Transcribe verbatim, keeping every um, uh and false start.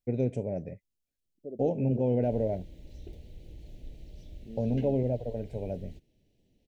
Cubierto de chocolate. Pero O ¿por qué nunca volver a probar. O nunca volver a probar el chocolate.